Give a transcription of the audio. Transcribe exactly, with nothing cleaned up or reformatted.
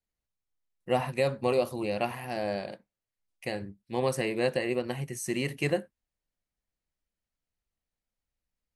راح جاب ماريو اخويا، راح آه، كان ماما سايباه تقريبا ناحية السرير كده.